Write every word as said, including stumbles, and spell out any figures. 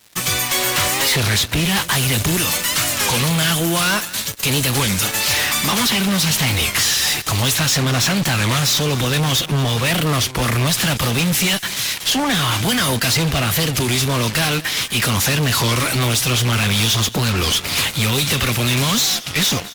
Se respira aire puro, con un agua que ni te cuento. Vamos a irnos hasta Enix. Como esta Semana Santa además solo podemos movernos por nuestra provincia, es una buena ocasión para hacer turismo local y conocer mejor nuestros maravillosos pueblos. Y hoy te proponemos eso.